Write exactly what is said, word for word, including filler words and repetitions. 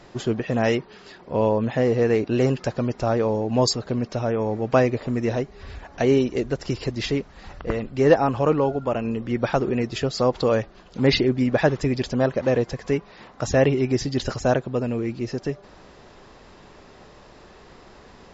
usoo bixinayay oo maxay ahayd leenta kamid tahay oo mooska kamid tahay oo babayga kamid yahay ayay dadkii ka dishay geeda aan hore loogu baran biibaxadu inay disho sababtoo ah meeshii ay biibaxada tagi jirtay meel ka dheer ay tagtay qasaarihii ay geysay jirtay qasaare ka badan oo ay geysatay